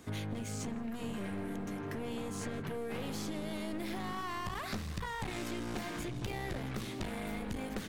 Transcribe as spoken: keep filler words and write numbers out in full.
next to me, a one degree of separation. How, how did you get together? And if